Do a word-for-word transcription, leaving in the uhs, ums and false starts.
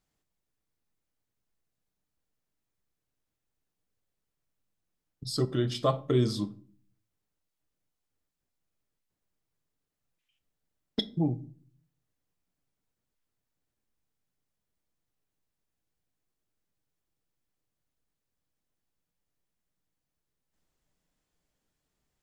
O seu cliente está preso. Hum.